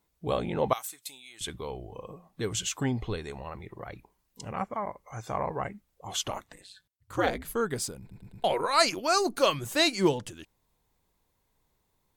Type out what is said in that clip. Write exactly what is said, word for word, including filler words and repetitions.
Well, you know, about fifteen years ago, uh, there was a screenplay they wanted me to write. And I thought, I thought, all right, I'll start this. Craig Ferguson. All right, welcome. Thank you all to the